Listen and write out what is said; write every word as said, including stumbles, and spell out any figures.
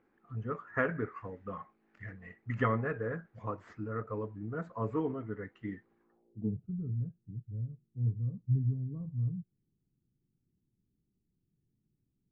Ancaq hər bir halda, yəni biganə də bu hadisələrə qala bilməz. Azı ona görə ki, qonşu dövlətdir və orada milyonlarla